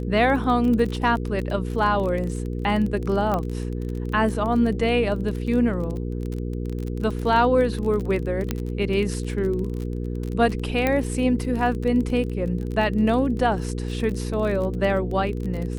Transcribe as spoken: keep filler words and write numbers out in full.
There hung the chaplet of flowers and the gloves, as on the day of the funeral. The flowers were withered, it is true, but care seemed to have been taken that no dust should soil their whiteness.